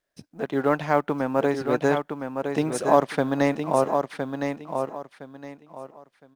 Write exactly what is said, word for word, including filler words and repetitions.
that you don't have to memorize whether things are feminine or feminine or feminine or feminine or feminine